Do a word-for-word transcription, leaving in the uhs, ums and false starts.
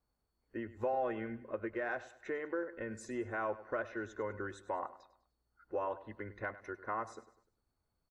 the volume of the gas chamber and see how pressure is going to respond while keeping temperature constant.